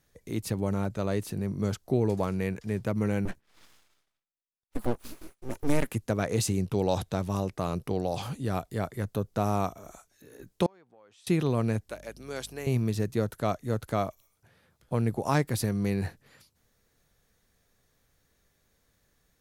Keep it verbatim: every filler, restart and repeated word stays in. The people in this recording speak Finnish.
itse voin ajatella itseni myös kuuluvan, niin, niin tämmöinen merkittävä esiintulo tai valtaantulo. Ja, ja, ja tota, toivoisi silloin, että, että myös ne ihmiset, jotka, jotka on niin kuin aikaisemmin